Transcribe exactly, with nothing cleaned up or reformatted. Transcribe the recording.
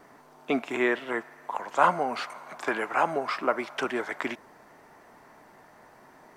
en que recordamos, celebramos la victoria de Cristo.